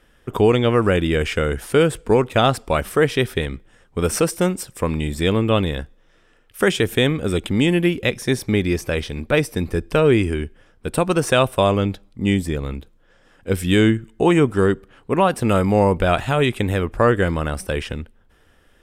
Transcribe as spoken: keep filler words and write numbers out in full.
Recording of a radio show first broadcast by Fresh F M with assistance from New Zealand On Air. Fresh F M is a community access media station based in Te Tauihu, the top of the South Island, New Zealand. If you or your group would like to know more about how you can have a program on our station,